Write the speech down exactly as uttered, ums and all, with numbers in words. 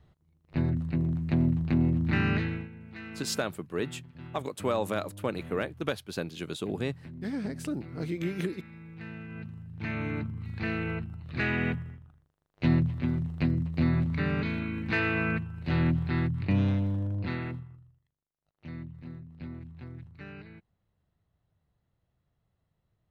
To Stamford Bridge. I've got twelve out of twenty correct, the best percentage of us all here. Yeah, excellent. Okay, you, you,